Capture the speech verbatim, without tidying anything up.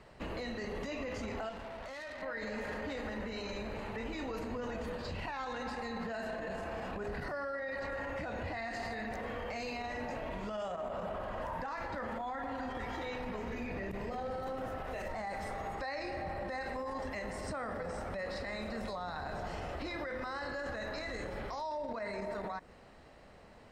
in the dignity of every human being, that he was willing to challenge injustice with courage, compassion, and love. Doctor Martin Luther King believed in love that acts, faith that moves, and service that changes lives. He reminded us that it is always the right